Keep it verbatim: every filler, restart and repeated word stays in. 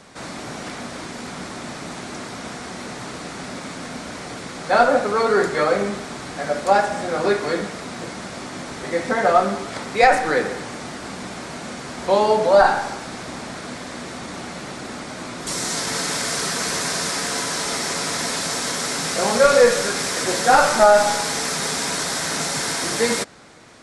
Now that the rotor is going and the flask is in the liquid, we can turn on the aspirator. Full blast. And we'll notice that the stop cost is basically